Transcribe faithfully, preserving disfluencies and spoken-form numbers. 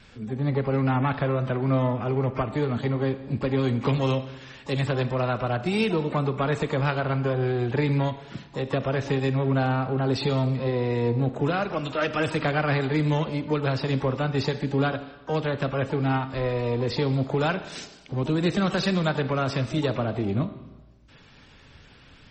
Te tienen que poner una máscara durante algunos, algunos partidos, imagino que es un periodo incómodo en esta temporada para ti. Luego, cuando parece que vas agarrando el ritmo, eh, te aparece de nuevo una, una lesión eh, muscular. Cuando otra vez parece que agarras el ritmo y vuelves a ser importante y ser titular, otra vez te aparece una eh, lesión muscular. Como tú me dices, no está siendo una temporada sencilla para ti, ¿no?